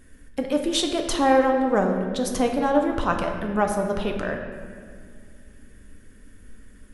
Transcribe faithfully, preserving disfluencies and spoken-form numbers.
And if you should get tired on the road, just take it out of your pocket and rustle the paper.